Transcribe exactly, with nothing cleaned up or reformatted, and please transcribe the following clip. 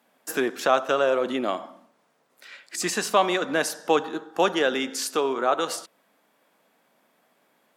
Přátelé, rodino, chci se s vámi dnes podělit s tou radostí,